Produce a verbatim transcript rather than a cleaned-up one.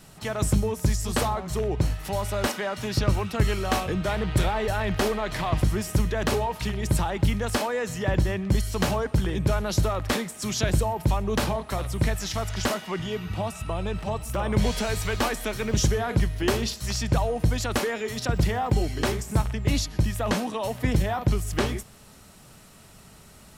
Ja, das muss ich so sagen, so, Forza ist fertig heruntergeladen. In deinem Drei-Einwohner-Kaff bist du der Dorfking. Ich zeig ihnen das Feuer, sie ernennen mich zum Häuptling. In deiner Stadt kriegst du scheiß Opfer, nur Tockerts. Du kennst den Schwarzgeschmack von jedem Postmann in Potsdam. Deine Mutter ist Weltmeisterin im Schwergewicht. Sie steht auf mich, als wäre ich ein Thermomix, nachdem ich dieser Hure auf ihr Herpes wächst.